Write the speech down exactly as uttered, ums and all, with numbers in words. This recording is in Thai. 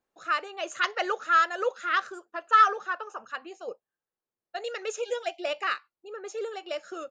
ลูกค้าได้ไงฉันเป็นลูกค้านะลูกค้าคือพระเจ้าลูกค้าต้องสำคัญที่สุดแล้วนี่มันไม่ใช่เรื่องเล็กๆอ่ะนี่มันไม่ใช่เรื่องเล็กๆคือ